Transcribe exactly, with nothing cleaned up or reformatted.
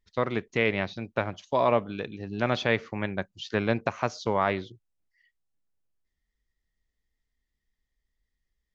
اختار للتاني عشان انت هتشوفه اقرب ل- للي انا شايفه منك، مش للي انت حاسه وعايزه.